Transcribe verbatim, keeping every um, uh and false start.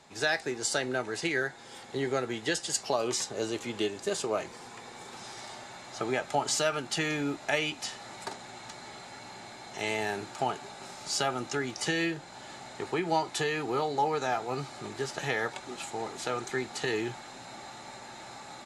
exactly the same numbers here, and you're going to be just as close as if you did it this way. So we got zero point seven two eight and zero point seven three two. If we want to, we'll lower that one just a hair, seven three two.